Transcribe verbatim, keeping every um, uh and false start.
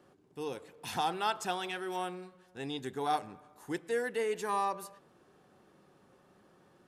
But look, I'm not telling everyone they need to go out and quit their day jobs